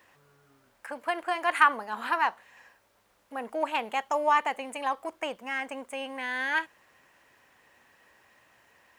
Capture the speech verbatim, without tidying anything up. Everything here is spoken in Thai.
คือเพื่อนๆก็ทำเหมือนกับว่าแบบเหมือนกูเห็นแก่ตัวแต่จริงๆแล้วกูติดงานจริงๆนะ